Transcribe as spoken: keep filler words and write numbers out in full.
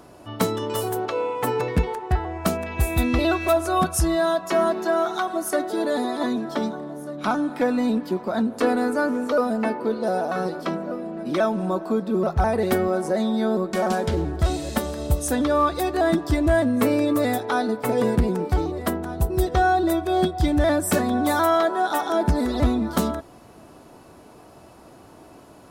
Zuciyata ta amsa kiranki, hankalinki kwantar zan zo na kula ki. Yamma kudu arewa zan yo gadinki, sanyo idanki nan ni ne alkhairinki. Ni ɗalibinki ne, sanya ni a ajinki.